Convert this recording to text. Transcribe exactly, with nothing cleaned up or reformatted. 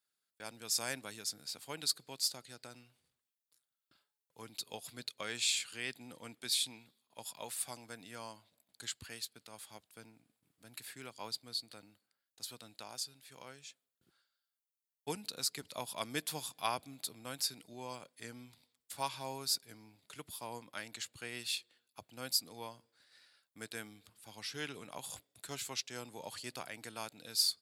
werden wir sein, weil hier ist der Freundesgeburtstag ja dann. Und auch mit euch reden und ein bisschen auch auffangen, wenn ihr Gesprächsbedarf habt, wenn, wenn Gefühle raus müssen, dann, dass wir dann da sind für euch. Und es gibt auch am Mittwochabend um neunzehn Uhr im Pfarrhaus, im Clubraum ein Gespräch ab neunzehn Uhr mit dem Pfarrer Schödel und auch Kirchvorstehern, wo auch jeder eingeladen ist,